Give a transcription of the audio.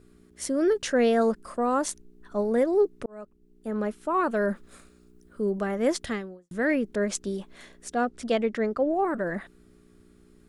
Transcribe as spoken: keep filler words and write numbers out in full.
Soon the trail crossed a little brook, and my father, who by this time was very thirsty, stopped to get a drink of water.